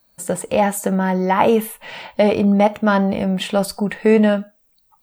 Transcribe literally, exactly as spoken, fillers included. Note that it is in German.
Das erste Mal live äh, in Mettmann im Schloss Gut Höhne.